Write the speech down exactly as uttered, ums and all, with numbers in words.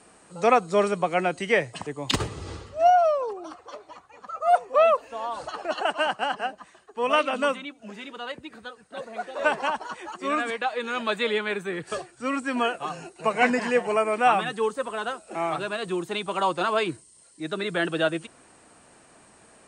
थोड़ा जोर से पकड़ना, ठीक है? देखो बोला था ना, मुझे नहीं मुझे नहीं पता था इतनी खतरनाक, इतना भयंकर है। इन्होंने बेटा इन्होंने मजे लिए मेरे से, जोर से पकड़ने के लिए बोला था ना। मैंने जोर से पकड़ा था, अगर मैंने जोर से नहीं पकड़ा होता ना भाई, ये तो मेरी बैंड बजा देती।